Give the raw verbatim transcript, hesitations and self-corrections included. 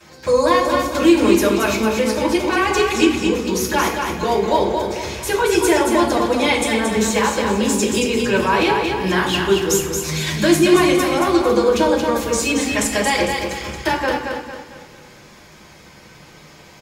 Лев втримується у першому життєвому хіт-параді «Click Click to Sky» «Go Go». Сьогодні ця робота опиняється на десятому місці і відкриває наш випуск. До знімання цього ролику долучали професійних каскадерів. Так